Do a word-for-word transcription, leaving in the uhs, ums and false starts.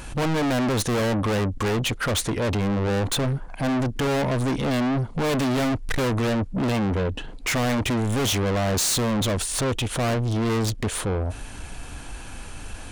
One remembers the old grey bridge across the eddying water, and the door of the inn where the young pilgrim lingered, trying to visualize scenes of thirty-five years before.